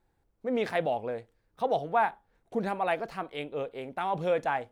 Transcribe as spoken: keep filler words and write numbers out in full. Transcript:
ไม่มีใครบอกเลยเขาบอกผมว่าคุณทำอะไรก็ทำเองเออเองตามอำเภอใจ